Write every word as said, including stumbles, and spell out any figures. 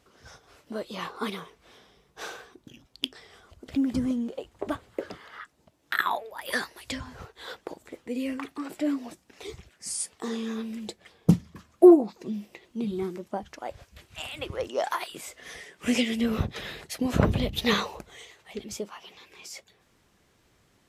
But yeah, I know. We're going to be doing a... Ow, I hurt my toe. Pop flip video after. And... Oh, nearly landed first try. Anyway, guys, we're going to do some more front flips now. Wait, let me see if I can land this.